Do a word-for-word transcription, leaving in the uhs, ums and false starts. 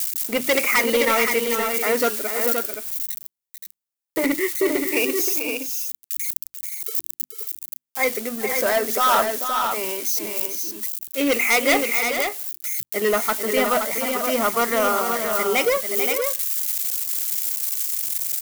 جبت لك حلين اهو يا ستي. عايزه اضرب عايزه اضرب. عايزه اجيب لك سؤال صعب. ماشي ماشي. ايه الحاجه الحاجه اللي لو حطيتيها حطيتيها بره الثلاجه الثلاجه